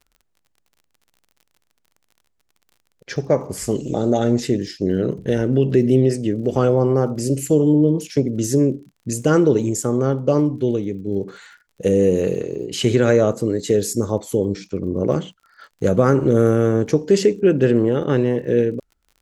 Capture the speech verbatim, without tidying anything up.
Çok haklısın. Ben de aynı şeyi düşünüyorum. Yani bu dediğimiz gibi bu hayvanlar bizim sorumluluğumuz. Çünkü bizim bizden dolayı, insanlardan dolayı bu e, şehir hayatının içerisinde hapsolmuş durumdalar. Ya ben e, çok teşekkür ederim ya. Hani e,